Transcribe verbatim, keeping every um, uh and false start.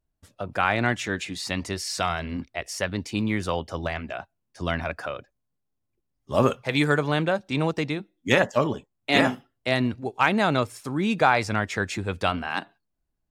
a guy in our church who sent his son at seventeen years old to Lambda to learn how to code. Love it. Have you heard of Lambda? Do you know what they do? Yeah, totally. And, yeah. And I now know three guys in our church who have done that.